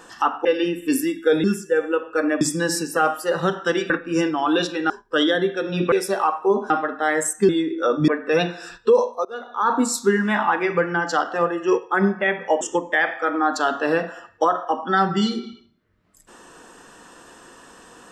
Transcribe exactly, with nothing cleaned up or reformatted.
आपके लिए physically skills develop करने, बिजनेस हिसाब से हर तरीके पड़ती है, नॉलेज लेना, तैयारी करनी पड़ती है, आपको पड़ता है, स्किल भी पड़ते हैं। तो अगर आप इस फील्ड में आगे बढ़ना चाहते हैं और ये जो अनटैप्ड ऑप्शन को टैप करना चाहते हैं और अपना भी